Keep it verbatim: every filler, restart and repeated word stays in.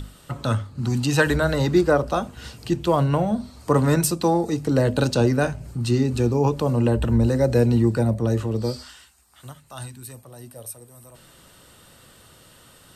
दूजी साइड इन्होंने यह भी करता कि तुहानू प्रोविंस तो एक लैटर चाहिए, जे जो तुहानू लैटर मिलेगा दैन यू कैन अपलाई फॉर द है ना, तां ही तुसीं अपलाई कर सकते हो।